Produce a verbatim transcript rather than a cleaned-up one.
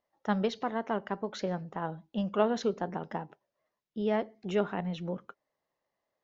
També és parlat al Cap Occidental, inclosa Ciutat del Cap, i a Johannesburg.